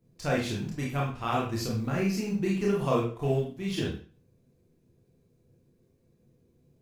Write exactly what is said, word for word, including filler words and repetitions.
to become part of this amazing beacon of hope called Vision.